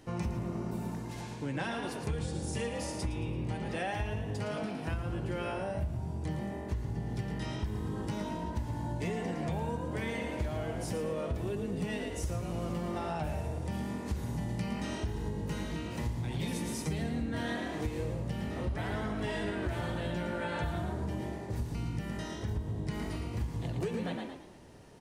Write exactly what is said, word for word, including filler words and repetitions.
When I was pushing sixteen, my dad taught me how to drive. In an old graveyard so I wouldn't hit someone alive. I used to spin that wheel around and around and around. And with my